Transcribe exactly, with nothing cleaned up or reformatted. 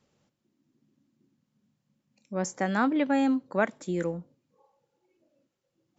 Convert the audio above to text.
восстанавливаем квартиру